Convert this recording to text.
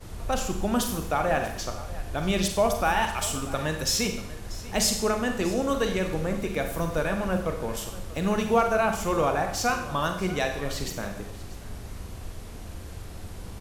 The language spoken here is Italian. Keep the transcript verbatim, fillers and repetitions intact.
Su come sfruttare Alexa. La mia risposta è assolutamente sì. È sicuramente uno degli argomenti che affronteremo nel percorso e non riguarderà solo Alexa ma anche gli altri assistenti.